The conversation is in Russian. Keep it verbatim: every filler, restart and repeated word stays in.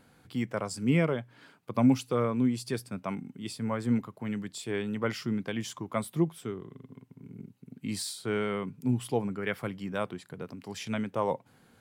какие-то размеры, потому что, ну, естественно, там, если мы возьмем какую-нибудь небольшую металлическую конструкцию из, ну, условно говоря, фольги, да, то есть когда там толщина металла